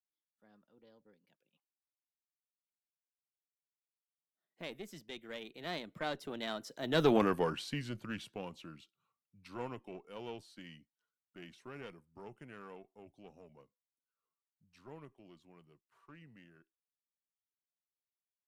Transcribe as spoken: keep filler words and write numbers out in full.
from Odell Brewing Company. Hey, this is Big Ray, and I am proud to announce another one of our Season three sponsors, Dronicle L L C, based right out of Broken Arrow, Oklahoma. Dronicle is one of the premier